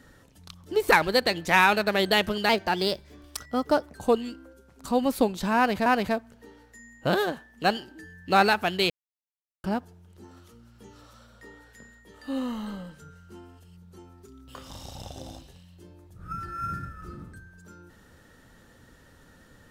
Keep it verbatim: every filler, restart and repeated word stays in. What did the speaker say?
นี่สั่งมาตั้งแต่เช้านะทำไมได้เพิ่งได้ตอนนี้เออก็คนเขามาส่งช้าหน่อยครับหน่อยครับเอองั้นนอนละฝันดีครับ